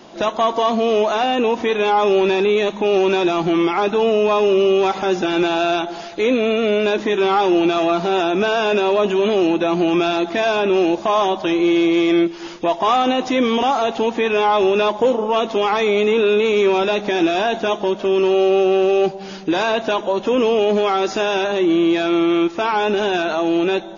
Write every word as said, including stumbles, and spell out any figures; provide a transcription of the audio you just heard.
فقطه آل فرعون ليكون لهم عدوا وحزنا إن فرعون وهامان وجنودهما كانوا خاطئين وقالت امرأة فرعون قرة عين لي ولك لا تقتلوه لا تقتلوه عسى أن ينفعنا أو نتقى